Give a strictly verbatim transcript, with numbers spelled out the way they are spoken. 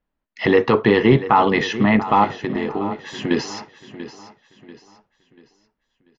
Elle est opérée par les chemins de fer fédéraux suisses.